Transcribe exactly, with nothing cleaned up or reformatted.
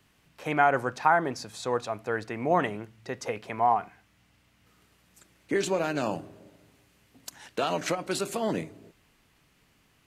came out of retirements of sorts on Thursday morning to take him on. Here's what I know. Donald Trump is a phony.